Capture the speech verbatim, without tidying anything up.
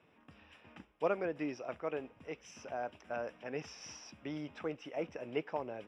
What I'm going to do is I've got an X, uh, uh, an S B twenty-eight, a Nikon, a